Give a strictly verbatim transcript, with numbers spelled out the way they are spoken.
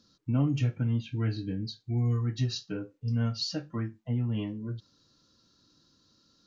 Non-Japanese residents were registered in a separate alien register.